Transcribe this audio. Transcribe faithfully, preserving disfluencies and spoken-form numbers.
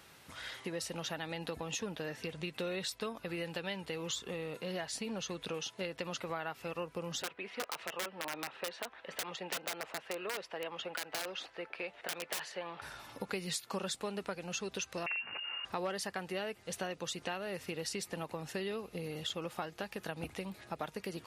tivese no saneamento conxunto. É dicir, dito isto, evidentemente os, eh, é así, nosotros eh, temos que pagar a Ferrol por un servicio, a Ferrol non é Mafesa, estamos intentando facelo, estaríamos encantados de que tramitasen o que lles corresponde para que nosotros podamos. Agora esa cantidade está depositada, é dicir, existe no Concello, eh, solo falta que tramiten a parte que lle